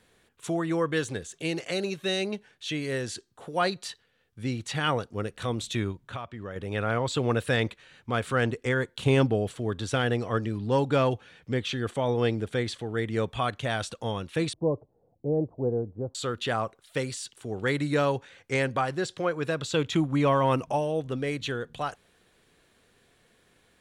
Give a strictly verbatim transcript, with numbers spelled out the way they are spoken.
for your business in anything. She is quite the talent when it comes to copywriting. And I also want to thank my friend Eric Campbell for designing our new logo. Make sure you're following the Face for Radio podcast on Facebook and Twitter. Just search out Face for Radio. And by this point with episode two, we are on all the major platforms.